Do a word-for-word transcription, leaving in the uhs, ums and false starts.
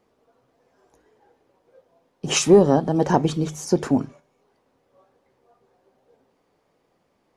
Ich schwöre, damit habe ich nichts zu tun.